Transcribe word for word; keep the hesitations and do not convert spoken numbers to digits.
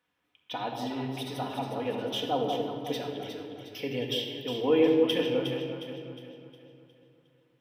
炸鸡、披萨、汉堡也能吃，但我不想就是天天吃，就我也我确实确实确实。